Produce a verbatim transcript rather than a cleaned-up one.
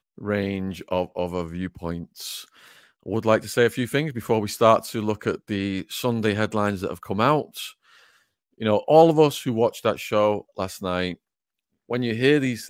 range of other viewpoints. I would like to say a few things before we start to look at the Sunday headlines that have come out. You know, all of us who watched that show last night, when you hear these